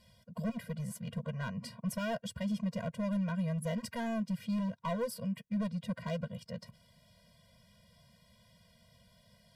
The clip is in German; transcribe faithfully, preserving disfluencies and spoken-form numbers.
Grund für dieses Veto genannt. Und zwar spreche ich mit der Autorin Marion Sendker, die viel aus und über die Türkei berichtet.